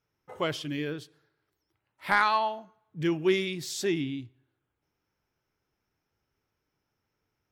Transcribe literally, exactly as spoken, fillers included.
question is, how do we see